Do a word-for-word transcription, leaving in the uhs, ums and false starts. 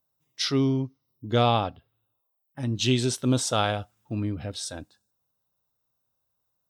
true God, and Jesus the Messiah, whom you have sent.